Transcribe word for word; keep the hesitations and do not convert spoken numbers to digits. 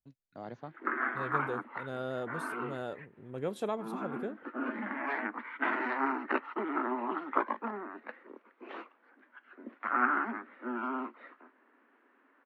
لو عارفها. هي جامده قوي. انا بص ما ما جربتش العبها بصراحه قبل كده.